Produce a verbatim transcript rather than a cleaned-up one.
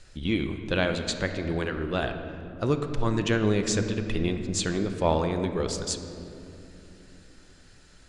You, that I was expecting to win at roulette, I look upon the generally accepted opinion concerning the folly and the grossness